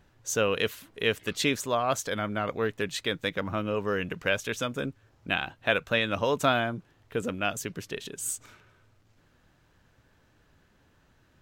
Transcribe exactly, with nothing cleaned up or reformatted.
So if if the Chiefs lost and I'm not at work, they're just going to think I'm hungover and depressed or something. Nah, had it playing the whole time because I'm not superstitious.